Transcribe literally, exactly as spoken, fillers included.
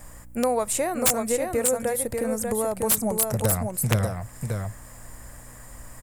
Ну, вообще, ну, на самом деле, первая игра все-таки у нас была Boss Monster. Да, да, да.